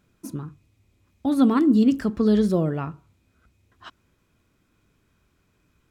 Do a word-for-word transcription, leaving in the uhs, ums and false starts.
mı? O zaman yeni kapıları zorla.